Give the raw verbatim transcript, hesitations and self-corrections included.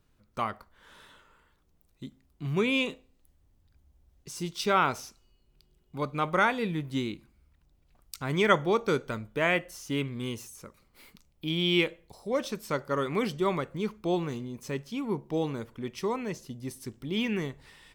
Так. Мы сейчас вот набрали людей, они работают там пять-семь месяцев. И хочется, короче, мы ждем от них полной инициативы, полной включенности, дисциплины,